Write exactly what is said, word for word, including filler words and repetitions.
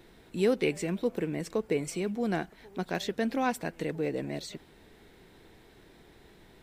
Eu, de exemplu, primesc o pensie bună, măcar și pentru asta trebuie de mers.